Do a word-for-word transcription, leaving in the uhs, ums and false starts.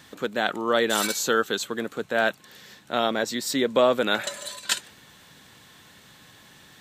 Put that right on the surface. We're going to put that, um, as you see above, in a